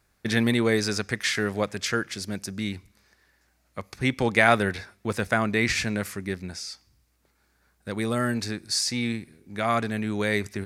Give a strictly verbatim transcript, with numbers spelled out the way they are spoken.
which in many ways is a picture of what the church is meant to be, a people gathered with a foundation of forgiveness, that we learn to see God in a new way through,